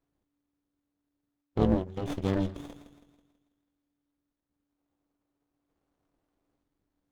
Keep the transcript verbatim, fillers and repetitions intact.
حلو ماشي جميل.